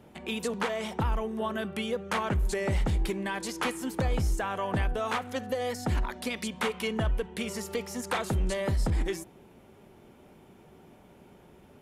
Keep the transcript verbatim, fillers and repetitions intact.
Either way, I don't wanna be a part of it. Can I just get some space? I don't have the heart for this. I can't be picking up the pieces, fixing scars from this. Is